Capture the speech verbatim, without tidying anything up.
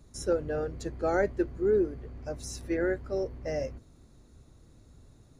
Also known to guard the brood of spherical eggs.